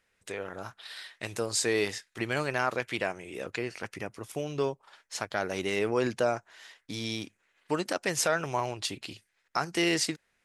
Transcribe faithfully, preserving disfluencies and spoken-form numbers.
de verdad. Entonces, primero que nada, respira mi vida, ¿ok? Respira profundo, saca el aire de vuelta y ponete a pensar nomás un chiqui. Antes de decir